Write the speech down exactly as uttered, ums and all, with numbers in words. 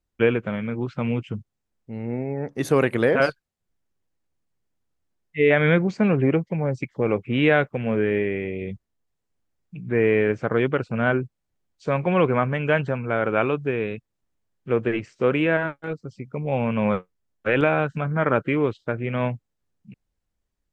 Lele también me gusta mucho. Mm, ¿y sobre qué ¿Sabes? lees? Eh, a mí me gustan los libros como de psicología, como de, de desarrollo personal. Son como lo que más me enganchan. La verdad, los de, los de historias, así como novelas más narrativos, casi no.